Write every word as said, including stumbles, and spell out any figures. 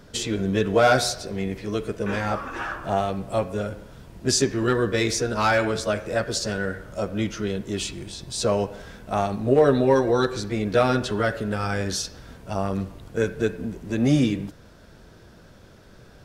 Issue in the Midwest. I mean, if you look at the map um, of the Mississippi River Basin, Iowa is like the epicenter of nutrient issues. So um, more and more work is being done to recognize um, the, the, the need